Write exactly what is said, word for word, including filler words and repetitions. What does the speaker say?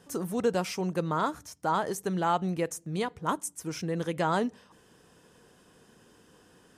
Wurde das schon gemacht. Da ist im Laden jetzt mehr Platz zwischen den Regalen.